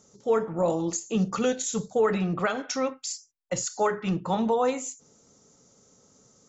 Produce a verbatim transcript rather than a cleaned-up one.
support roles include supporting ground troops, escorting convoys,